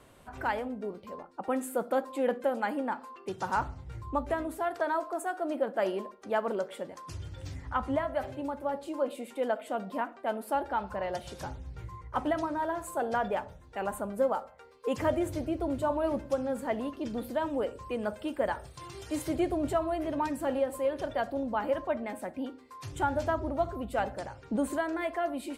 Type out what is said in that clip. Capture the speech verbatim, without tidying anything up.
कायम दूर ठेवा. आपण सतत चिडतं नाही ना ते पहा, मग त्यानुसार तणाव कसा कमी करता येईल यावर लक्ष द्या. आपल्या व्यक्तिमत्वाची वैशिष्ट्ये लक्षात घ्या, त्यानुसार काम करायला शिका. आपल्या मनाला सल्ला द्या, त्याला समजवा. एखादी स्थिती तुमच्यामुळे उत्पन्न झाली की दुसऱ्यामुळे ते नक्की करा. ती स्थिती तुमच्यामुळे निर्माण झाली असेल तर त्यातून बाहेर पडण्यासाठी शांततापूर्वक विचार करा. दुसऱ्यांना एका विशिष्ट